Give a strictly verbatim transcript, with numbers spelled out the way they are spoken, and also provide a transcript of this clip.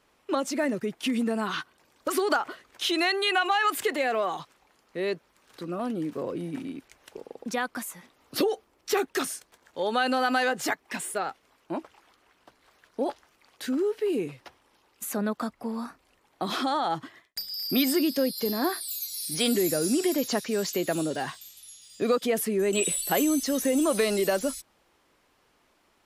間違いなく一級品だな。そうだ、記念に名前をつけてやろう。えっと何がいいか。ジャッカス。そう、ジャッカス。お前の名前はジャッカスさ。ん？お、トゥービー。その格好は？ああ、水着といってな、人類が海辺で着用していたものだ。動きやすい上に体温調整にも便利だぞ。